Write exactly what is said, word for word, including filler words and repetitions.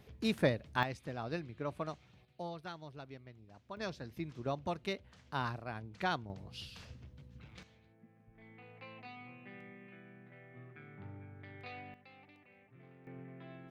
y Fer, a este lado del micrófono, os damos la bienvenida. Poneos el cinturón porque arrancamos.